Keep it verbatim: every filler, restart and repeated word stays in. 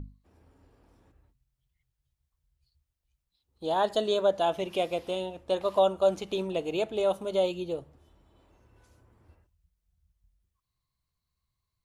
यार चल ये बता फिर क्या कहते हैं, तेरे को कौन कौन सी टीम लग रही है प्लेऑफ में जाएगी जो?